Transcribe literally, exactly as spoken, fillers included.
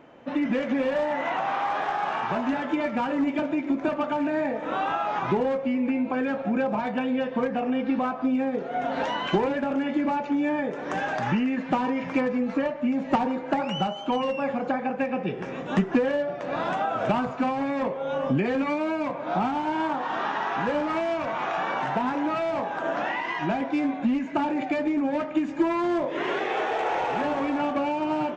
देख ले बंदिया की एक गाड़ी निकलती कुत्ते पकड़ने, दो तीन दिन पहले पूरे भाग जाएंगे। कोई डरने की बात नहीं है, कोई डरने की बात नहीं है। बीस तारीख के दिन से तीस तारीख तक दस करोड़ रुपए खर्चा करते करते कितने दस करोड़ ले लो, हाँ ले लो, डाल लो। लेकिन तीस तारीख के दिन वोट किसको? ये हुई ना बात।